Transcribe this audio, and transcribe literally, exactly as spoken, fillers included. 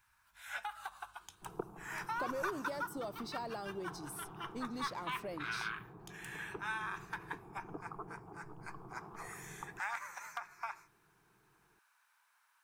Cameroon get two official languages, English and French.